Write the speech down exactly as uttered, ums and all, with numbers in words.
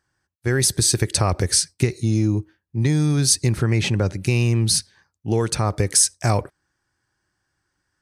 very specific topics, get you news, information about the games, lore topics out